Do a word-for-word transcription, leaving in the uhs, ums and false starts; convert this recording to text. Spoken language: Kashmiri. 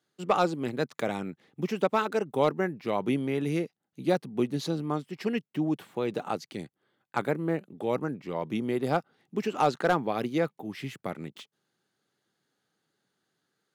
چھُس بہٕ از محنت کران بہٕ چھُس دپان اگر گورمنٹ جابٕے میلہِ ہے یتھ بِزنسس منٛز تہِ چھُنہٕ تیوٗت فٲیدٕ از کینٛہہ اگر مےٚ گورمنٹ جابٕے میلہِ ہا بہٕ چھُس از کران واریاہ کوٗشش پرنٕچ